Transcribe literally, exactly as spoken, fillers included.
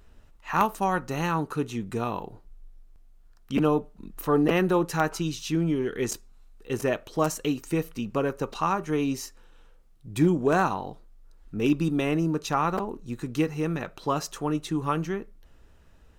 How far down could you go? You know, Fernando Tatis Junior is is at plus eight fifty, but if the Padres do well, maybe Manny Machado, you could get him at plus twenty-two hundred.